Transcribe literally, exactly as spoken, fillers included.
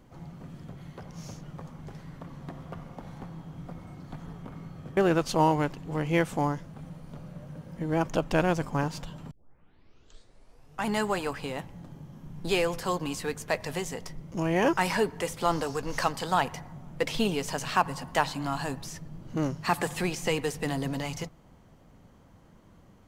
Really, that's all we're, we're here for. We wrapped up that other quest. I know why you're here. Yale told me to expect a visit. Oh yeah? I hoped this plunder wouldn't come to light, but Helios has a habit of dashing our hopes. Hmm. Have the three Sabers been eliminated?